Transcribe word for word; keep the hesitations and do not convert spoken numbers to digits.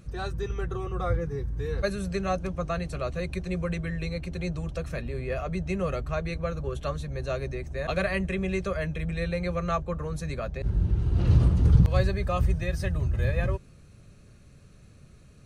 आज दिन में ड्रोन उड़ा के देखते हैं। उस दिन रात में पता नहीं चला था कितनी बड़ी बिल्डिंग है, कितनी दूर तक फैली हुई है। अभी दिन हो रखा, अभी एक बार तो घोस्ट टाउनशिप में जाके देखते हैं। अगर एंट्री मिली तो एंट्री भी ले लेंगे, वरना आपको ड्रोन से दिखाते हैं। तो गाइस अभी काफी देर से ढूंढ रहे हैं यार।